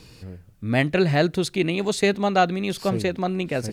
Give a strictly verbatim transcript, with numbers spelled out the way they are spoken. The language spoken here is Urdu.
مینٹل ہیلتھ اس کی نہیں ہے, وہ صحت مند آدمی نہیں, اس کو ہم صحت مند نہیں کہہ سکتے.